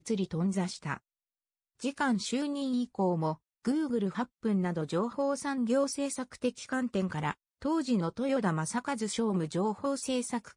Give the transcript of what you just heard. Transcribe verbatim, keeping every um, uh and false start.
移り頓挫した。次官就任以降も、Google はっぷんなど情報産業政策的観点から、当時の豊田正和商務情報政策